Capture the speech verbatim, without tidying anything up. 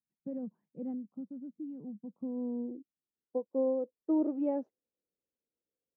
pero eran cosas así un poco poco turbias.